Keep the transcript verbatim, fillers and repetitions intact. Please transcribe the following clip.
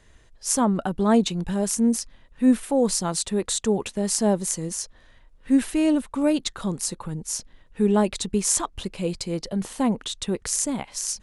Some obliging persons, who force us to extort their services, who feel of great consequence, who like to be supplicated and thanked to excess,